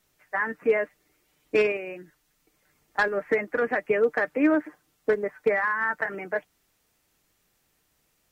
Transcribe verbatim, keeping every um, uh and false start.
estancias, eh, a los centros aquí educativos, pues les queda también bastante